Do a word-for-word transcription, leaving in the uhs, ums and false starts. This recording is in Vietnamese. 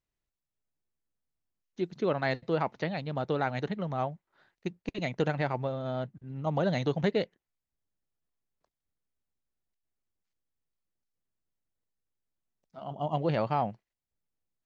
chứ chứ còn đằng này tôi học trái ngành nhưng mà tôi làm ngành tôi thích luôn mà ông. Cái cái ngành tôi đang theo học ờ, nó mới là ngành tôi không thích ấy. Ông ông, ông có hiểu không?